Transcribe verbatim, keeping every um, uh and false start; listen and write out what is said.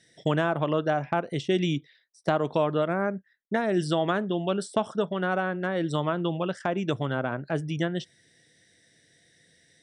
هنر حالا در هر اشلی سر و کار دارن نه الزاماً دنبال ساخت هنرن، نه الزاماً دنبال خرید هنرن. از دیدنش